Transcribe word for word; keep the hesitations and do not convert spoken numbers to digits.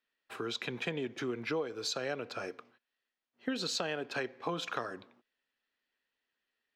continued to enjoy the cyanotype. Here's a cyanotype postcard.